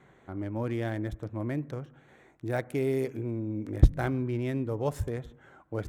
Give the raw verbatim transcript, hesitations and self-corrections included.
la memoria en estos momentos, ya que mmm, están viniendo voces o